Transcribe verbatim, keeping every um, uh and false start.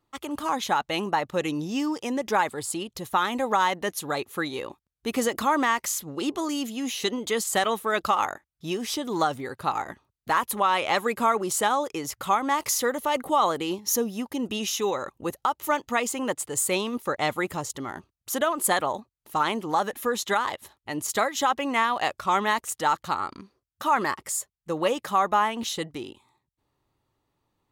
back in car shopping by putting you in the driver's seat to find a ride that's right for you. Because at CarMax, we believe you shouldn't just settle for a car. You should love your car. That's why every car we sell is CarMax certified quality, so you can be sure with upfront pricing that's the same for every customer. So don't settle. Find love at first drive and start shopping now at CarMax dot com. CarMax, the way car buying should be.